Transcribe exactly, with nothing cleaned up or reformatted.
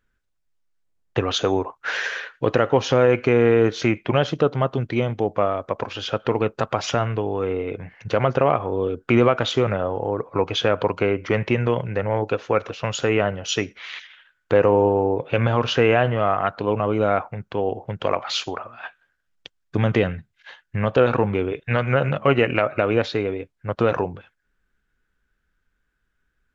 te lo aseguro. Otra cosa es que si tú necesitas tomarte un tiempo para procesar todo lo que está pasando, eh, llama al trabajo, eh, pide vacaciones o, o lo que sea, porque yo entiendo de nuevo que es fuerte, son seis años, sí, pero es mejor seis años a, a toda una vida junto, junto a la basura, ¿verdad? ¿Tú me entiendes? No te derrumbes, ve- no, no, no, oye, la, la vida sigue bien, no te derrumbes.